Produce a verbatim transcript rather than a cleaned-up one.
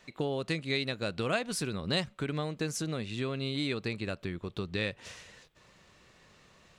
こう天気がいい中ドライブするのね、車運転するのに非常にいいお天気だということで、